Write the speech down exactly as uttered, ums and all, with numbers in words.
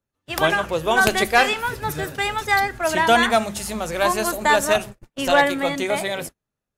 Y bueno, bueno, pues vamos a checar. Nos despedimos ya del programa. Sintónica, muchísimas gracias. Un, Un placer estar aquí contigo, señores.